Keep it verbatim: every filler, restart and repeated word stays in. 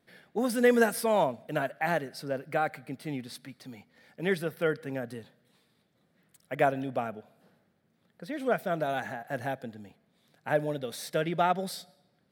What was the name of that song? And I'd add it so that God could continue to speak to me. And here's the third thing I did. I got a new Bible. Because here's what I found out had happened to me. I had one of those study Bibles.